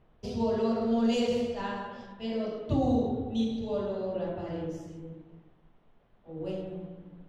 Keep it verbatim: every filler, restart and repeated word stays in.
Su olor molesta, pero tú ni tu olor aparece. O bueno,